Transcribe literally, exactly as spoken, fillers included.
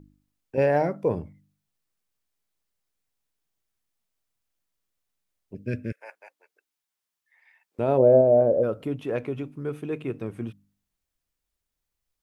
É, pô. Não, é, é, é o que eu, di- é que eu digo pro meu filho aqui. Eu tenho um filho